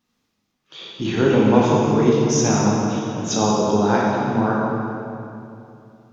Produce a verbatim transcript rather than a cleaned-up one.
He heard a muffled grating sound and saw the black mark.